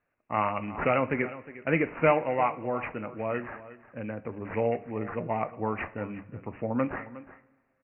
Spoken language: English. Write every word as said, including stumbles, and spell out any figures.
Um, so I don't think it, I think it felt a lot worse than it was, and that the result was a lot worse than the performance.